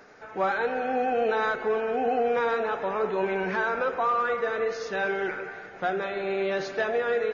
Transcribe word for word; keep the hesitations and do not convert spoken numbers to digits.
وأنا كنا نقعد منها مقاعد للسمع فمن يستمع